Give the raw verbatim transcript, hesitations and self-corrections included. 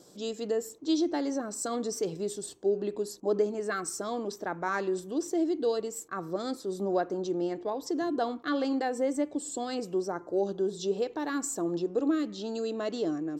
dívidas, digitalização de serviços públicos, modernização nos trabalhos dos servidores, avanços no atendimento ao cidadão, além das execuções dos acordos de reparação de Brumadinho e Mariana.